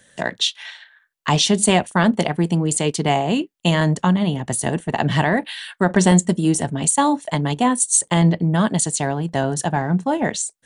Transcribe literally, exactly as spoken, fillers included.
research. I should say up front that everything we say today, and on any episode for that matter, represents the views of myself and my guests and not necessarily those of our employers.